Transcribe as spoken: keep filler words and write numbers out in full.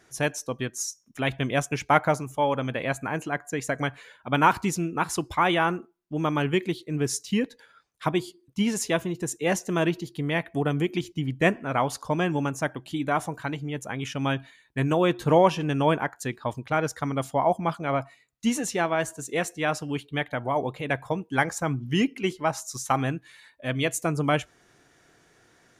setzt, ob jetzt vielleicht mit dem ersten Sparkassenfonds oder mit der ersten Einzelaktie, ich sag mal, aber nach diesen, nach so ein paar Jahren, wo man mal wirklich investiert, habe ich dieses Jahr, finde ich, das erste Mal richtig gemerkt, wo dann wirklich Dividenden rauskommen, wo man sagt, okay, davon kann ich mir jetzt eigentlich schon mal eine neue Tranche in eine neue Aktie kaufen. Klar, das kann man davor auch machen, aber dieses Jahr war es das erste Jahr so, wo ich gemerkt habe, wow, okay, da kommt langsam wirklich was zusammen. Ähm, jetzt dann zum Beispiel